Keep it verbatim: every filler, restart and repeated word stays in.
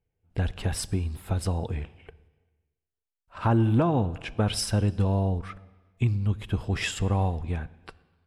در کسب این فضائل. حلاج بر سر دار این نکته خوش سراید،